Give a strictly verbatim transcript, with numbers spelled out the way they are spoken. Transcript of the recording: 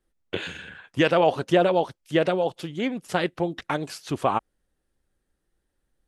Die hat aber auch, die hat aber auch, die hat aber auch zu jedem Zeitpunkt Angst zu verarbeiten.